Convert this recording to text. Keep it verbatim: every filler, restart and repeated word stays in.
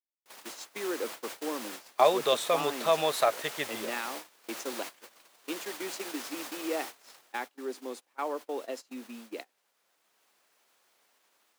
The spirit of performance. ଆଉ ଦଶ ମୁଥ ମୋ ସାଥିକି ଦିଅ. And now it's electric. Introducing the Z B X, Acura's most powerful S U V yet.